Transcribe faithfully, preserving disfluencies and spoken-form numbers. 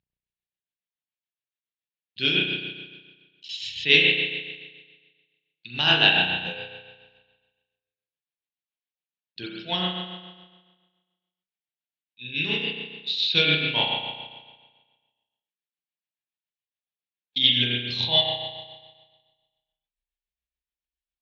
deux, c'est malade. Deux points. Non seulement il prend